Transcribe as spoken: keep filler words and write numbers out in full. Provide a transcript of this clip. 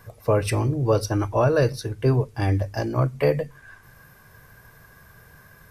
Fortune was an oil executive and a noted